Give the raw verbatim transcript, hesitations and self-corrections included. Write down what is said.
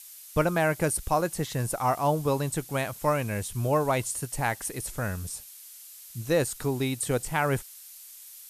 But America's politicians are unwilling to grant foreigners more rights to tax its firms. This could lead to a tariff